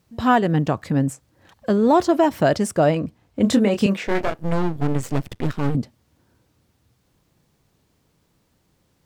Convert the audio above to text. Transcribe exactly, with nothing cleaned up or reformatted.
Parliament documents. A lot of effort is going into making sure that no one is left behind.